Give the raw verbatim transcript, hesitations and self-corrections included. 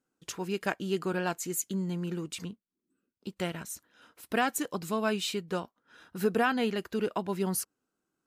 człowieka i jego relacje z innymi ludźmi. I teraz w pracy odwołaj się do wybranej lektury obowiązkowej,